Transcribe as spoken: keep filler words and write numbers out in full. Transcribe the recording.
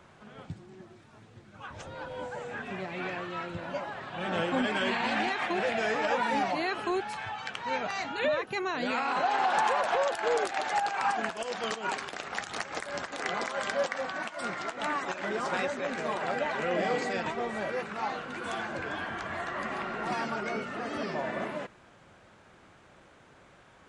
Ja, ja, ja, ja. Nee, nee, nee, nee. Heel goed. Nee, nee, nee. Heel goed. Ja. Maak hem maar. Ja. Heel sterk.